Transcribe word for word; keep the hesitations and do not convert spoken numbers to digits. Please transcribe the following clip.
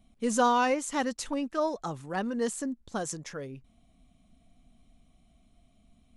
His eyes had a twinkle of reminiscent pleasantry.